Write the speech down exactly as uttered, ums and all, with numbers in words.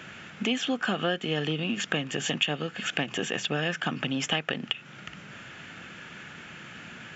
This will cover their living expenses and travel expenses as well as company stipend.